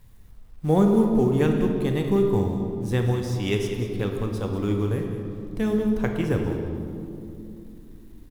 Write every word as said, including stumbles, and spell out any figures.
মই মোৰ পৰিয়ালটোক কেনেকৈ কওঁ যে মই চি এছ কে খেলখন চাবলৈ গ'লে তেওঁলোক থাকি যাব?